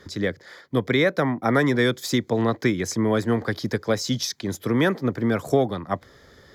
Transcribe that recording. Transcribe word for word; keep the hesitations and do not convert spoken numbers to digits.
интеллект, но при этом она не дает всей полноты. Если мы возьмем какие-то классические инструменты, например, Hogan,